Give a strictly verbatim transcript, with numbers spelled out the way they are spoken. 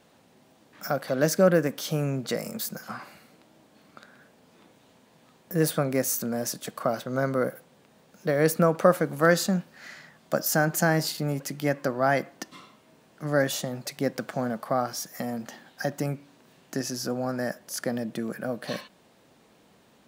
Okay, let's go to the King James now. This one gets the message across. Remember, there is no perfect version, but sometimes you need to get the right version to get the point across, and I think this is the one that's gonna do it. Okay.